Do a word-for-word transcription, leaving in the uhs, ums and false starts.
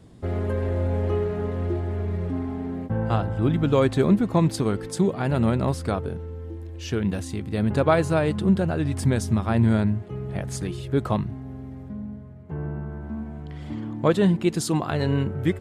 Hallo liebe Leute und willkommen zurück zu einer neuen Ausgabe. Schön, dass ihr wieder mit dabei seid und an alle, die zum ersten Mal reinhören, herzlich willkommen. Heute geht es um einen wirklich